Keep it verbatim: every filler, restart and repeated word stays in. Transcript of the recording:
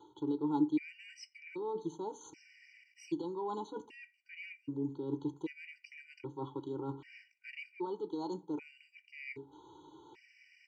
chalecos antifuego, quizás. Si tengo buena suerte, un búnker que esté bajo tierra. Igual que quedar enterrado.